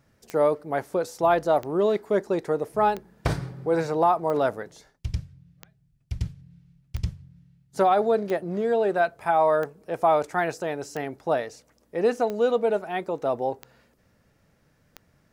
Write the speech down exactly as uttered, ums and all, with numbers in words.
Stroke, my foot slides up really quickly toward the front where there's a lot more leverage. So I wouldn't get nearly that power if I was trying to stay in the same place. It is a little bit of ankle double.